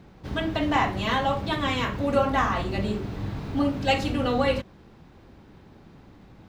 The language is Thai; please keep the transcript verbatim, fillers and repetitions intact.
มันเป็นแบบนี้แล้วยังไงอ่ะกูโดนด่าอีกอะดิมึงแล้วคิดดูนะเว้ย